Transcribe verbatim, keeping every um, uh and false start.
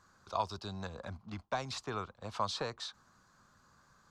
Altijd een, een, die pijnstiller hè, van seks.